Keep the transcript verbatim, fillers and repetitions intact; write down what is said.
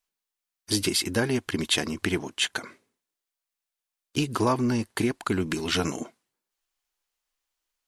Здесь и далее примечание переводчика. И, главное, крепко любил жену.